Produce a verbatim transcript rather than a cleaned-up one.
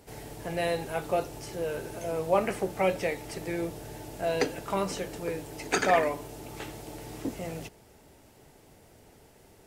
And then I've got uh, a wonderful project to do uh, a concert with Kitaro. And